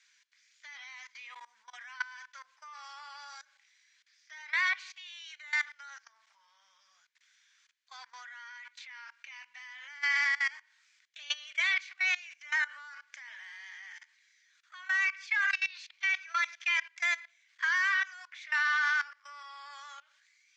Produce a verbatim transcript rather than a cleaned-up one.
Szerezd jó barátokat, szeress szíven azokat, a barátság kebele, édes mézzel van tele. Ha megcsal is egy vagy kettő házassággal,